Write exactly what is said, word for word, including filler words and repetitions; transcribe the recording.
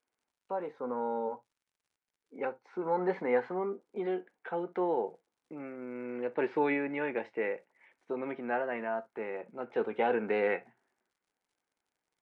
ぱりその、安物ですね。安物いる買うと、うーん、やっぱりそういう匂いがして、ちょっと飲む気にならないなってなっちゃう時あるんで、